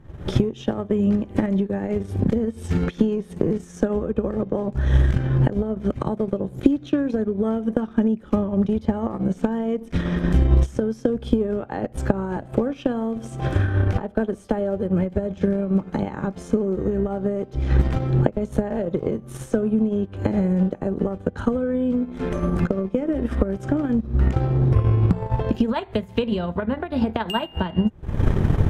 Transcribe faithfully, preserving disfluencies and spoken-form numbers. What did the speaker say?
cute shelving, and you guys, this piece is so adorable. I love all the little features. I love the honeycomb detail on the sides. So, so cute. It's got four shelves. I've got it styled in my bedroom. I absolutely love it. Like I said, it's so unique, and I love the coloring. Go get it before it's gone. If you like this video, remember to hit that like button.